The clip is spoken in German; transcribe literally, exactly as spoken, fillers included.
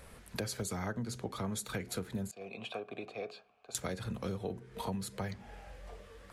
Das Versagen des Programms trägt zur finanziellen Instabilität des weiteren Euro-Raums bei.